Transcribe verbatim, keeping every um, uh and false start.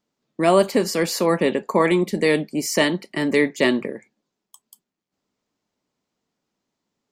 Relatives are sorted according to their descent and their gender.